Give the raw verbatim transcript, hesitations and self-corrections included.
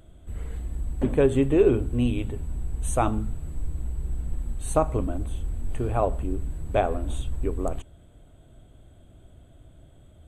because you do need some supplements to help you balance your blood sugar.